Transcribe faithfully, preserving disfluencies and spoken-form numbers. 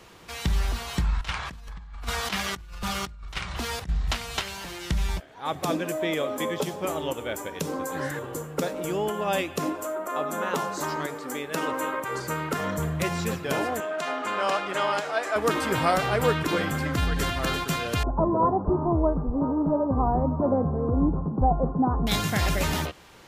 I'm, I'm going to be on, because you put a lot of effort into this, but you're like a mouse trying to be an elephant. It's just no. No, you know, I, I work too hard. I work way too freaking hard for this. A lot of people work really, really hard for their dreams, but it's not meant for everyone.